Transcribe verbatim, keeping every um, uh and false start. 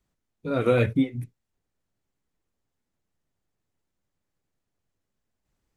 لا ده اكيد.